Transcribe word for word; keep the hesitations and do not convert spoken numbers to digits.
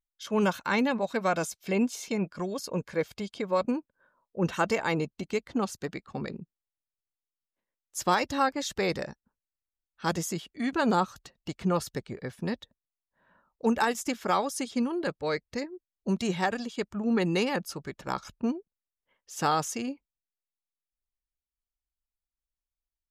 Schon nach einer Woche war das Pflänzchen groß und kräftig geworden und hatte eine dicke Knospe bekommen. Zwei Tage später hatte sich über Nacht die Knospe geöffnet, und als die Frau sich hinunterbeugte, um die herrliche Blume näher zu betrachten, sah sie,